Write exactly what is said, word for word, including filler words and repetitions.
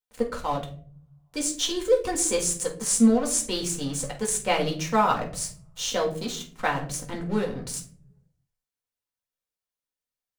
the cod. This chiefly consists of the smaller species of the scaly tribes, shellfish, crabs and worms.